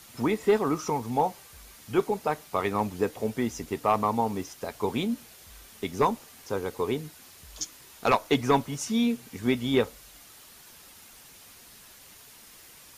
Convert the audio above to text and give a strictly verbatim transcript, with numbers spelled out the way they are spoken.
Vous pouvez faire le changement de contact. Par exemple, vous êtes trompé, c'était pas à maman, mais c'était à Corinne. Exemple, message à Corinne. Alors, exemple ici, je vais dire